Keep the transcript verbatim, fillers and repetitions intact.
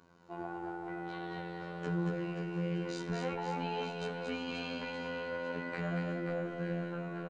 Do we expect me to be a color?